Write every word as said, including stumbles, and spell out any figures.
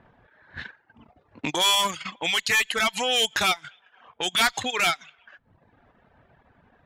ngo umukecuru avuka ugakura